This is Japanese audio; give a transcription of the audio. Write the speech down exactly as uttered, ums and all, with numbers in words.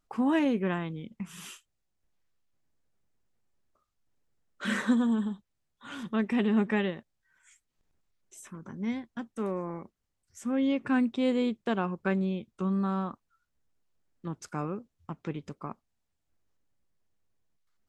怖いぐらいに。わかるわかる。そうだね。あと、そういう関係で言ったら他にどんなの使うアプリとか？